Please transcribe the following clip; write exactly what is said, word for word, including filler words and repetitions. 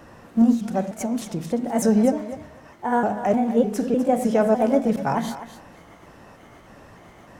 nicht traditionsstiftend. Also hier äh, einen Weg zu gehen, der sich aber relativ rasch